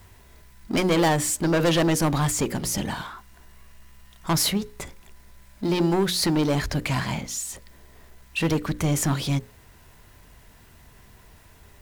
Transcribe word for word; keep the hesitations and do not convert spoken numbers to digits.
Mais Nélas ne m'avait jamais embrassé comme cela. Ensuite, les mots se mêlèrent aux caresses. Je l'écoutais sans rien dire.